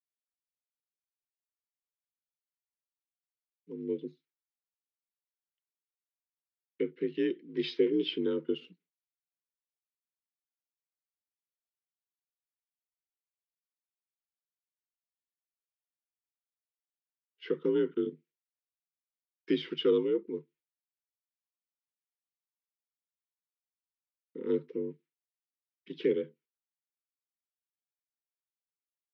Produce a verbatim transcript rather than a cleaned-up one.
Anladım. E, peki dişlerin için ne yapıyorsun? Şaka mı yapıyorsun? Diş fırçalama yok mu? Evet, tamam. Bir kere.